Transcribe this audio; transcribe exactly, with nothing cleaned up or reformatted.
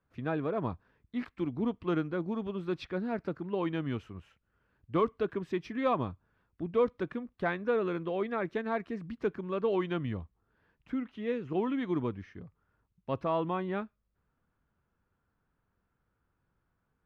Final var ama ilk tur gruplarında grubunuzda çıkan her takımla oynamıyorsunuz. Dört takım seçiliyor ama bu dört takım kendi aralarında oynarken herkes bir takımla da oynamıyor. Türkiye zorlu bir gruba düşüyor. Batı Almanya,